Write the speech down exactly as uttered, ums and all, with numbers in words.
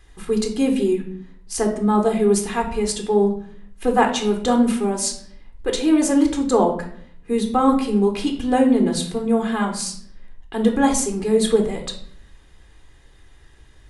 have we to give you?" said the mother, who was the happiest of all, "for that you have done for us. But here is a little dog, whose barking will keep loneliness from your house, and a blessing goes with it."